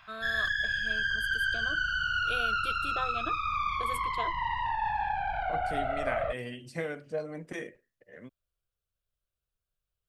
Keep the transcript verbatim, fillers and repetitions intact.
Ah, eh, ¿cómo es que se llama? Eh, Dirty Diana. ¿Lo has escuchado? Ok, mira, eh, yo realmente